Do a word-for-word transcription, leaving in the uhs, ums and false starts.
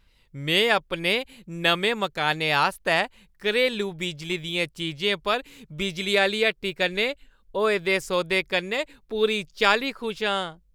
में अपने नमें मकानै आस्तै घरेलू बिजली दियें चीजें पर बिजली आह्‌ली हट्टी कन्नै होए दे सौदे कन्नै पूरी चाल्ली खुश आं।